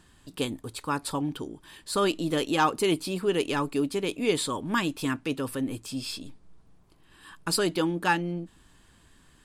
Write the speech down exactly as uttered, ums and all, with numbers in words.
已经有一寡冲突，所以伊就要这个指挥的要求，这个乐手卖听贝多芬的指示啊，所以中间